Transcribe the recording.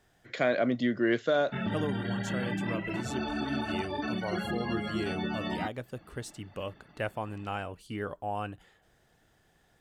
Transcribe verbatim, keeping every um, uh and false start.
Kind of, I mean, do you agree with that? Hello, everyone. Sorry to interrupt, but this is a preview of our full review of the Agatha Christie book, Death on the Nile, here on